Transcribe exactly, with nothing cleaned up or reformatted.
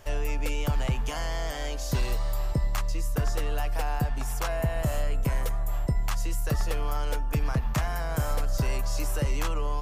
And we be on that gang shit. She said she like how I be swaggin'. She said she wanna be my down chick. She said you the